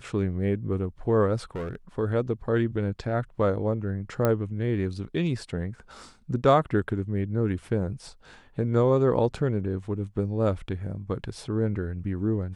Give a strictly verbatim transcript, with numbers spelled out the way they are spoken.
actually made but a poor escort, for had the party been attacked by a wandering tribe of natives of any strength, the doctor could have made no defense, and no other alternative would have been left to him but to surrender and be ruined.